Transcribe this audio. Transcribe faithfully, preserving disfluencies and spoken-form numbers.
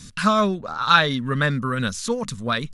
How I remember in a sort of way,